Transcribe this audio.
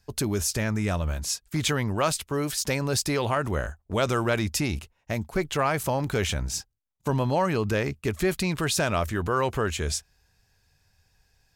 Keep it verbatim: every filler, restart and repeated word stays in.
to withstand the elements, featuring rust-proof stainless steel hardware, weather-ready teak, and quick-dry foam cushions. For Memorial Day, get fifteen percent off your Burrow purchase